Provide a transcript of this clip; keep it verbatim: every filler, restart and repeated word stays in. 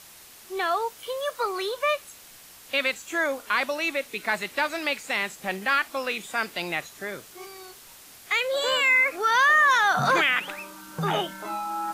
No, can you believe it? If it's true, I believe it because it doesn't make sense to not believe something that's true. I'm here! Whoa!